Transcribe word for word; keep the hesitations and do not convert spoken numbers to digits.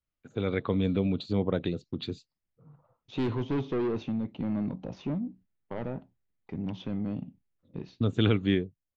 Te la recomiendo muchísimo para que la escuches. Sí, justo estoy haciendo aquí una anotación para que no se me, No se lo este, olvide.